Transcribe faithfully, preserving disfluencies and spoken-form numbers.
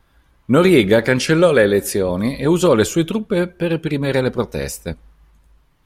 Noriega cancellò le elezioni e usò le sue truppe per reprimere le proteste.